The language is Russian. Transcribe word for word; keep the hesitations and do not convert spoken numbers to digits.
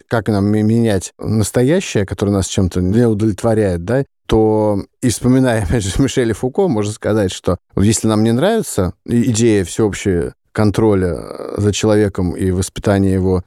как нам менять настоящее, которое нас чем-то не удовлетворяет, да, то, и вспоминая, опять же, Мишеля Фуко, можно сказать, что если нам не нравится идея всеобщего контроля за человеком и воспитания его